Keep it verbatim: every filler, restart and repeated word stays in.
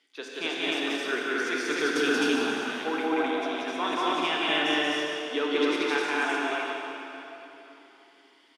Just can't miss through six to thirteen, forty, forty, as long as you can't miss, you'll get your